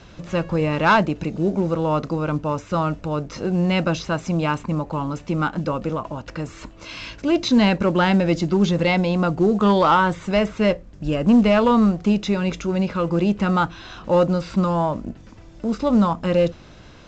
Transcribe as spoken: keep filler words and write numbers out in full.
koja radi pri Google vrlo odgovoran posao pod ne baš sasvim jasnim okolnostima dobila otkaz. Slične probleme već duže vreme ima Google, a sve se jednim delom tiče i onih čuvenih algoritama, odnosno uslovno rečeno